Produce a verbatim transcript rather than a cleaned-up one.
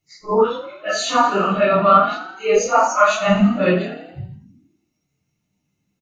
Gut, es Shuttle untergebracht, die es fast verschwenden könnte.